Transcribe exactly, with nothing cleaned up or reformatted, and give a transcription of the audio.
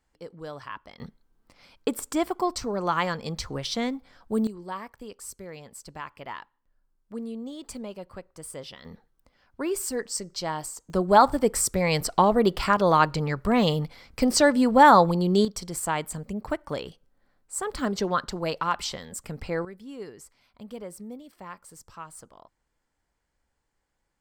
it will happen. It's difficult to rely on intuition when you lack the experience to back it up. When you need to make a quick decision, research suggests the wealth of experience already cataloged in your brain can serve you well when you need to decide something quickly. Sometimes you'll want to weigh options, compare reviews, and get as many facts as possible.